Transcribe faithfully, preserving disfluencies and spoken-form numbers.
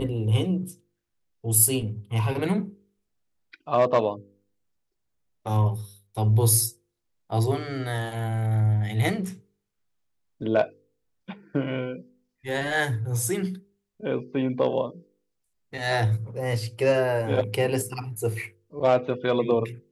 الهند والصين، هي حاجة منهم؟ اه طبعا. اه. طب بص، أظن آه الهند. لا. ياه، الصين. الصين طبعا. ياه، ماشي كده. يلا. كده لسه واحد صفر واحد صفر، يلا دورك. ليك.